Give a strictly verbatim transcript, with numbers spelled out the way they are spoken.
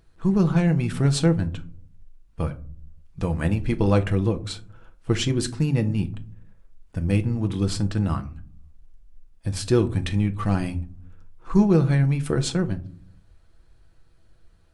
Who will hire me for a servant?" But, though many people liked her looks, for she was clean and neat, the maiden would listen to none, and still continued crying, "Who will hire me for a servant?"